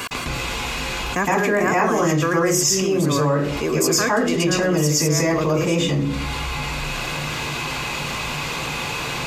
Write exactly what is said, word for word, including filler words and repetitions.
After an avalanche buried the ski resort, it was hard to determine its exact location.